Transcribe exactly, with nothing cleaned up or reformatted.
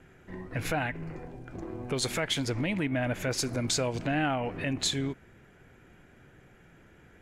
In fact, those affections have mainly manifested themselves now into